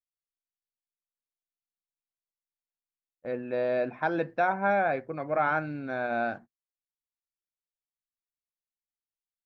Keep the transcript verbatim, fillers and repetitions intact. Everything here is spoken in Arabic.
ال- الحل بتاعها هيكون عبارة عن